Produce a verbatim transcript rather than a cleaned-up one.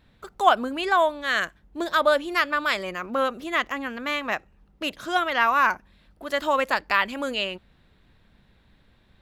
ก็กดมึงไม่ลงอ่ะมึงเอาเบอร์พี่นัทมาใหม่เลยนะเบอร์พี่นัทอันนั้นแม่งแบบปิดเครื่องไปแล้วอ่ะกูจะโทรไปจัดการให้มึงเอง